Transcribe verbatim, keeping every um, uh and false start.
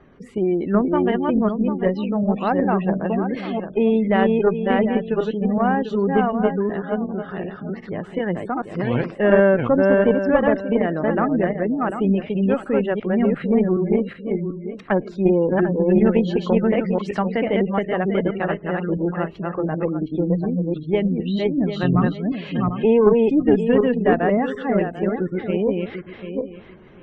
C'est longtemps vraiment une utilisation orale, le japon, et il a adopté la culture chinoise au début des deux frères, donc c'est assez récent. Ouais. Euh, comme ça s'est peu adapté à leur langue, c'est une écriture que les Japonais ont fait évoluer, euh, qui est devenue riche et complexe, puisqu'en fait elle est à la fois des caractères logographiques qu'on appelle les kanji, qui viennent de Chine, vraiment, et aussi de deux syllabaires qui ont été créés.